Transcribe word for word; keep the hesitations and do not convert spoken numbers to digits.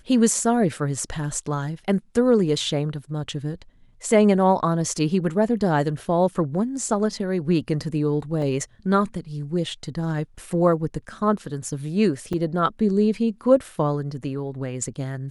He was sorry for his past life and thoroughly ashamed of much of it, saying in all honesty he would rather die than fall for one solitary week into the old ways. Not that he wished to die, for with the confidence of youth he did not believe he could fall into the old ways again.